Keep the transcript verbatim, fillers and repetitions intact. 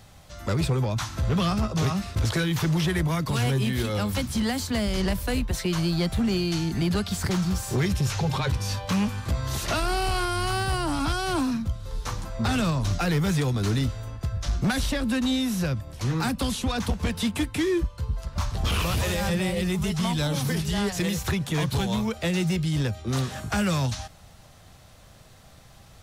Bah oui, sur le bras. Le bras, bras. Oui. Parce qu'elle lui fait bouger les bras quand ouais, je mets et du... Puis, euh... en fait, il lâche la, la feuille parce qu'il y a tous les, les doigts qui se raidissent. Oui, qui se contractent. Mmh. Ah, ah, alors, allez, vas-y Romanoli. Ma chère Denise, mmh. attention à ton petit cucu. Bon, elle, elle, elle, elle est débile, hein, je vous le dis. C'est Mistrick qui répond. Entre nous, elle est débile. Mmh. Alors...